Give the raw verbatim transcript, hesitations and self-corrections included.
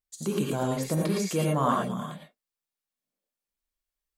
digitaalisten riskien maailmaan.